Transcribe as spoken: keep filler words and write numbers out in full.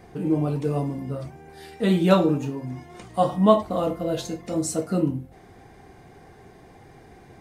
İmam Ali devamında, ey yavrucuğum, ahmakla arkadaşlıktan sakın.